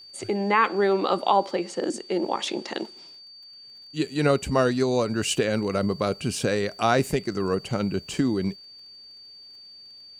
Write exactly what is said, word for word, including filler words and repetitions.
in that room of all places in Washington. You, you know, Tamara, you'll understand what I'm about to say. I think of the rotunda, too, in